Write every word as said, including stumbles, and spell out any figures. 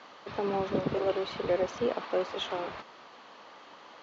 Это можно в Беларуси или России, авто и США.